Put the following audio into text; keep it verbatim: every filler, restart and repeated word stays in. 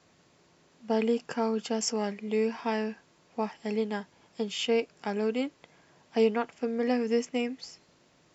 Balli Kaur Jaswal Lui Hah Wah Elena and Sheik Alau'ddin are you not familiar with these names